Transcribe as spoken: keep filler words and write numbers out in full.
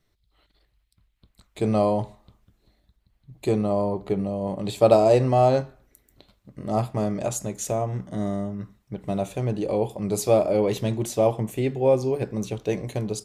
Genau, genau, genau. Und ich war da einmal nach meinem ersten Examen ähm, mit meiner Family auch. Und das war, aber ich meine, gut, es war auch im Februar so, hätte man sich auch denken können, dass